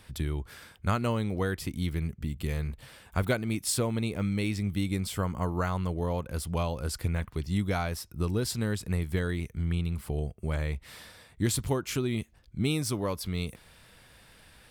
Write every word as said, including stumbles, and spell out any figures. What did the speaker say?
do, not knowing where to even begin. I've gotten to meet so many amazing vegans from around the world, as well as connect with you guys, the listeners, in a very meaningful way. Your support truly means the world to me.